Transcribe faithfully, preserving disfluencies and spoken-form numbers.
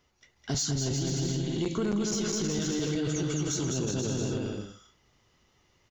À son avis, l'économie circulaire est un fourre-tout sans valeur.